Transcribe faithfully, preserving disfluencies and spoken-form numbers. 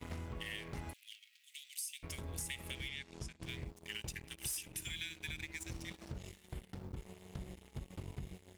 eh, uno por ciento o seis familias concentran el ochenta por ciento de la, de la riqueza en Chile.